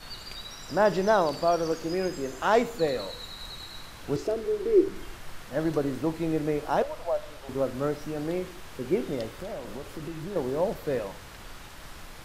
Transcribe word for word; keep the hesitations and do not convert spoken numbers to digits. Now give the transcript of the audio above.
Imagine now I'm part of a community and I fail with something big. Everybody's looking at me. I would want people to have mercy on me. Forgive me, I failed. What's the big deal? We all fail.